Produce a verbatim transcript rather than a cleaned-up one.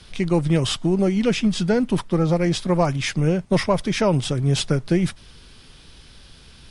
Takiego wniosku, no ilość incydentów, które zarejestrowaliśmy, no szła w tysiące niestety.